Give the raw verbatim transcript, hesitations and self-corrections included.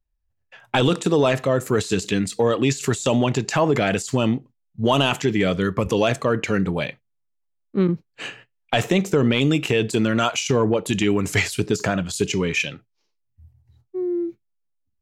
I looked to the lifeguard for assistance, or at least for someone to tell the guy to swim one after the other, but the lifeguard turned away. Mm. I think they're mainly kids and they're not sure what to do when faced with this kind of a situation. Mm.